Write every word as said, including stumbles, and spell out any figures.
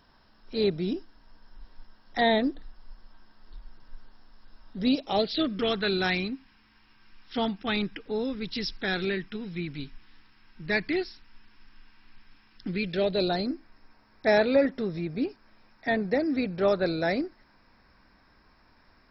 A B, and we also draw the line from point O which is parallel to V B. That is, we draw the line parallel to V B and then we draw the line